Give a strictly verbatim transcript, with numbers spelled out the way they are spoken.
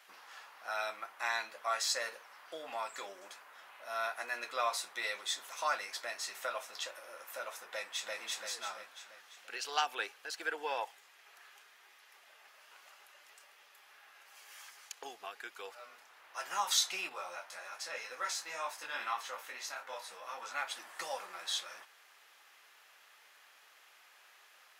um, and I said, "Oh my God!" Uh, and then the glass of beer, which was highly expensive, fell off the ch uh, fell off the bench into the snow. But it's lovely. Let's give it a whirl. Oh my good God! Um, I laughed ski well that day. I tell you, the rest of the afternoon after I finished that bottle, I was an absolute god on those slopes.